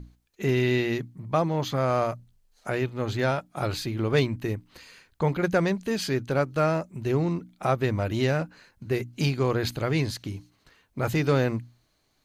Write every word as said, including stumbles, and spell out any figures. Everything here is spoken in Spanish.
Eh, vamos a, a irnos ya al siglo veinte. Concretamente se trata de un Ave María de Igor Stravinsky, nacido en